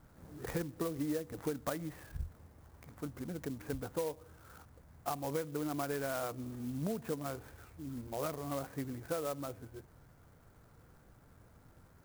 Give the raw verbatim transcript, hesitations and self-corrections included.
ejemplo guía que fue el país, que fue el primero que se empezó a mover de una manera mucho más moderna, más civilizada, más